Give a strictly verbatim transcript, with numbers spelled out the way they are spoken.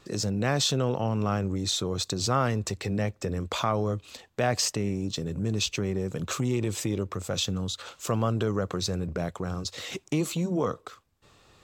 is a national online resource designed to connect and empower backstage and administrative and creative theater professionals from underrepresented backgrounds. If you work